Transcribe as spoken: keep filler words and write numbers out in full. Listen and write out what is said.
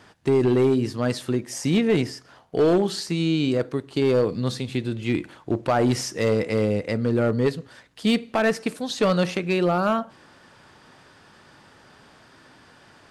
ter leis mais flexíveis, ou se é porque, no sentido de o país é, é, é melhor mesmo, que parece que funciona. Eu cheguei lá,